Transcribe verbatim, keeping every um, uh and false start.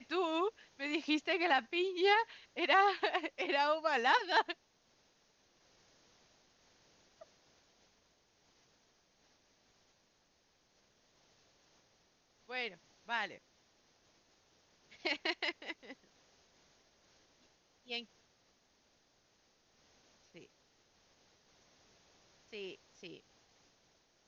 tú me dijiste que la piña era, era ovalada. Bueno, vale. ¿Y en... Sí, sí, sí.